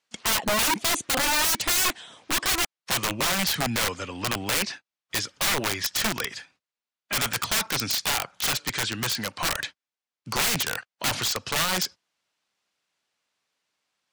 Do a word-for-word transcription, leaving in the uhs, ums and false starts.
at Memphis, but when we return, we'll cover... For the ones who know that a little late is always too late, and that the clock doesn't stop just because you're missing a part, Grainger offers supplies